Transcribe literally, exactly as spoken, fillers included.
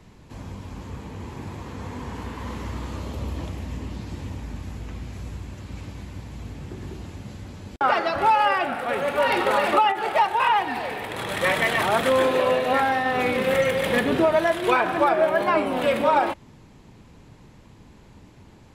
Jagoan! Wan, kejap Wan! Aduh, Wan! Dah duduk dalam ni. Wan, Wan, Wan.